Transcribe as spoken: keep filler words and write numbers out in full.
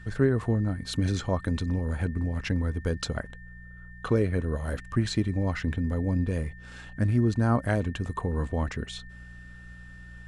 For three or four nights, Missus Hawkins and Laura had been watching by the bedside. Clay had arrived, preceding Washington by one day, and he was now added to the corps of watchers.